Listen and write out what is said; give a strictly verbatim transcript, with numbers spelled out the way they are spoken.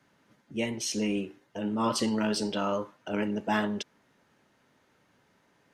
Jens Lee and Martin Rosendahl are in the band.